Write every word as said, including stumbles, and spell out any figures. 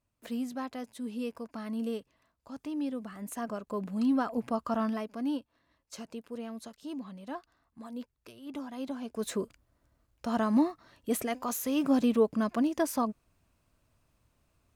फ्रिजबाट चुहिएको पानीले कतै मेरो भान्साघरको भुइँ वा उपकरणलाई पनि क्षति पुऱ्याउँछ कि भनेर म निकै डराइरहेको छु, तर म यसलाई कसै गरी रोक्न पनि त सक्